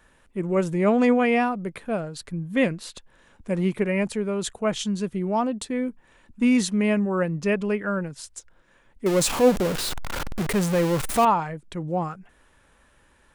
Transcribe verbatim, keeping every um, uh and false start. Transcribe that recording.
It was the only way out because, convinced that he could answer those questions if he wanted to, these men were in deadly earnest. It was hopeless because they were five to one.